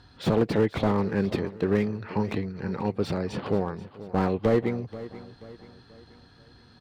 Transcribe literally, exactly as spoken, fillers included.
Solitary clown entered the ring honking an oversized horn while waving